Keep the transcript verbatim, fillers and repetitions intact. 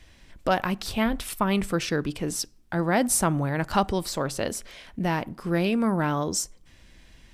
But I can't find for sure, because I read somewhere in a couple of sources that Gray Morrell's